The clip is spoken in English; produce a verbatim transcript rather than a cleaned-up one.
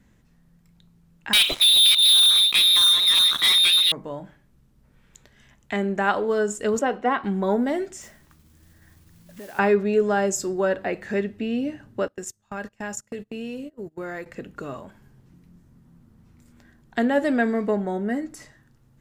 Horrible. And that was, it was at that moment that I realized what I could be, what this podcast could be, where I could go. Another memorable moment